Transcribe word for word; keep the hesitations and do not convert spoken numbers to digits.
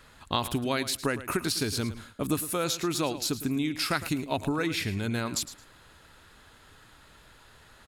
after widespread criticism of the first results of the new tracking operation announced